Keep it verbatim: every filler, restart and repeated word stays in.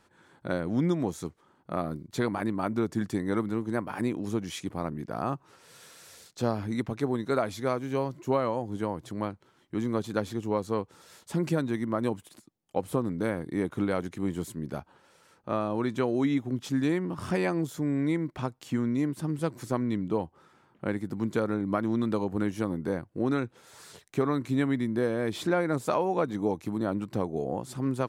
예, 웃는 모습 아, 제가 많이 만들어 드릴 테니까 여러분들은 그냥 많이 웃어주시기 바랍니다. 자, 이게 밖에 보니까 날씨가 아주 저 좋아요. 그죠? 정말 요즘같이 날씨가 좋아서 상쾌한 적이 많이 없, 없었는데 예, 근래 아주 기분이 좋습니다. 아, 우리 저 오이공칠님, 하양숙님, 박기훈님, 삼사구삼님도 이렇게 또 문자를 많이 웃는다고 보내주셨는데 오늘 결혼 기념일인데 신랑이랑 싸워가지고 기분이 안 좋다고